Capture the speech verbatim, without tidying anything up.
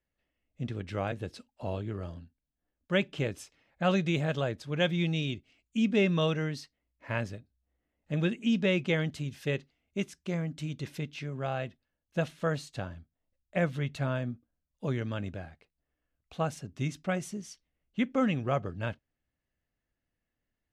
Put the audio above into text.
into a drive that's all your own. Brake kits, L E D headlights, whatever you need, eBay Motors has it. And with eBay Guaranteed Fit, it's guaranteed to fit your ride the first time, every time, or your money back. Plus, at these prices, you're burning rubber, not